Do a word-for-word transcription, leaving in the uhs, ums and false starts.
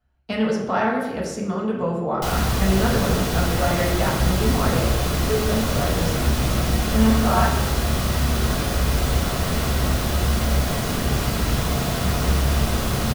And it was a biography of Simone de Beauvoir and another one of the writer Daphne du Maurier, two French writers. And I thought,